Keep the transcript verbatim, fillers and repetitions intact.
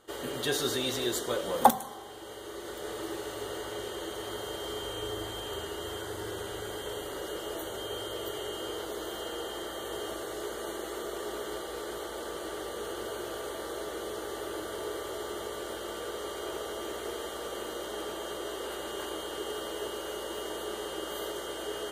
just as easy as split wood.